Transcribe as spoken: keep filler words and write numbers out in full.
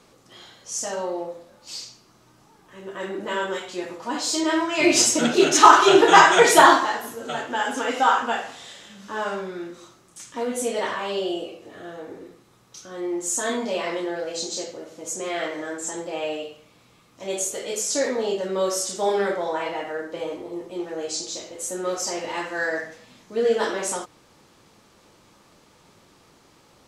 So, I'm, I'm now I'm like, do you have a question, Emily, or are you just going to keep talking about yourself? That's, that, that's my thought. But um, I would say that I, um, on Sunday, I'm in a relationship with this man, and on Sunday, and it's the, it's certainly the most vulnerable I've ever been in, in relationship. It's the most I've ever really let myself